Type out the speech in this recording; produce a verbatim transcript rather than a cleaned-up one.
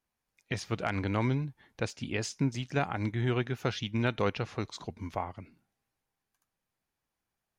Es wird angenommen, dass die ersten Siedler Angehörige verschiedener deutscher Volksgruppen waren.